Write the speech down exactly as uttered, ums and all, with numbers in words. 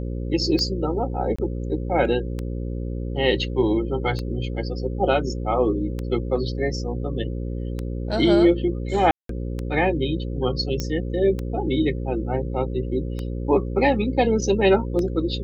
Isso, isso me dá uma raiva, porque, cara, é, tipo, os meus pais, meus pais são separados e tal, e foi por causa de traição também. E Aham. eu fico, cara, pra mim, tipo, uma sonho assim é ter família, casar e tal, ter filho. Pô, pra mim, cara, vai ser a melhor coisa quando eu